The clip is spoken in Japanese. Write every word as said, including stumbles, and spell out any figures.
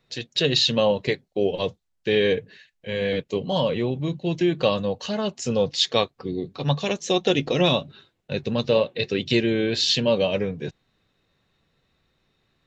ちっちゃい島は結構あって、えっと、まあ、呼子というか、あの、唐津の近くか、まあ、唐津あたりから、えっと、また、えっと、行ける島があるんです。